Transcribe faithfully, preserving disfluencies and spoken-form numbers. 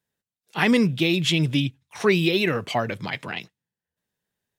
I'm engaging the creator part of my brain.